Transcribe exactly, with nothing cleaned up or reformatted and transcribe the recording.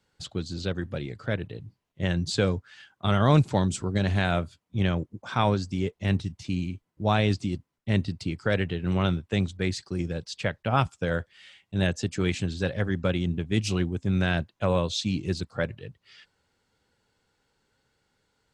was, is everybody accredited? And so on our own forms, we're going to have, you know, how is the entity, why is the entity accredited? And one of the things basically that's checked off there in that situation is that everybody individually within that L L C is accredited.